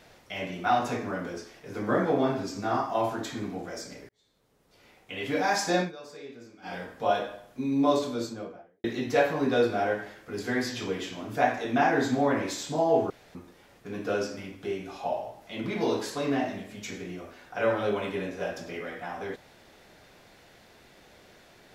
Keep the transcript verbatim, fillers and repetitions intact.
and the Malintech marimbas is the Marimba one does not offer tunable resonators. And if you ask them, they'll say it doesn't matter, but most of us know better. It, it definitely does matter, but it's very situational. In fact, it matters more in a small room than it does in a big hall. And we will explain that in a future video. I don't really want to get into that debate right now. There's